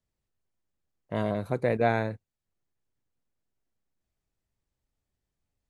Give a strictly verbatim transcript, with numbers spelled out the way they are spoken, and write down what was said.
อ่าเข้าใจได้